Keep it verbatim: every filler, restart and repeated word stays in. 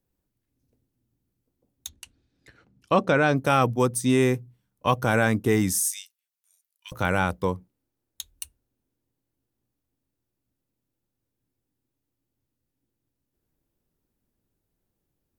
Ọkara nke abụọ tie ọkara nke isii ọkara atọ.